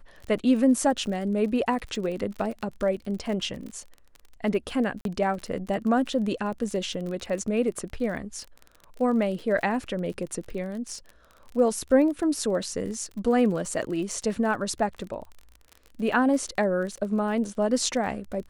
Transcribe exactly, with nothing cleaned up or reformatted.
that even such men may be actuated by upright intentions, and it cannot be doubted that much of the opposition which has made its appearance, or may hereafter make its appearance, will spring from sources, blameless at least, if not respectable, the honest errors of minds led astray by